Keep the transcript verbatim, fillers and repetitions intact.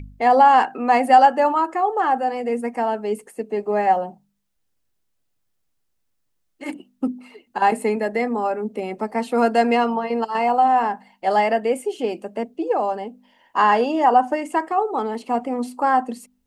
Ela, mas ela deu uma acalmada, né, desde aquela vez que você pegou ela. Ai, você ainda demora um tempo. A cachorra da minha mãe lá, ela, ela era desse jeito, até pior, né? Aí ela foi se acalmando. Acho que ela tem uns quatro,